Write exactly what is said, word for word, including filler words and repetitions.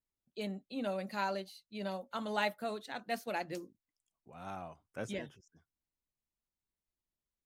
in, you know, in college. You know, I'm a life coach. I, that's what I do. Wow. That's yeah. interesting.